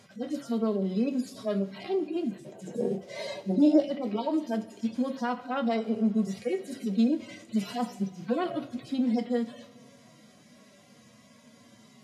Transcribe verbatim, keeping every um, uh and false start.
traditionelle Lebensträume keinen Gegenstand sind. Dieser alte Glaubenssatz, ich muss hart arbeiten, um gutes Geld zu verdienen, die fast nicht die Burnout getrieben hätte,